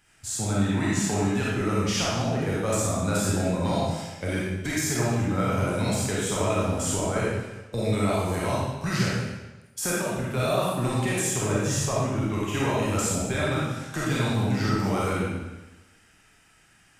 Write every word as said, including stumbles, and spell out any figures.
Son ami Louise, pour lui dire que l'homme est charmant et qu'elle passe un assez bon moment, elle est d'excellente humeur, elle annonce qu'elle sera là dans la soirée, on ne la reverra plus jamais. Sept ans plus tard, l'enquête sur la disparue de Tokyo arrive à son terme, que bien entendu je vous révèle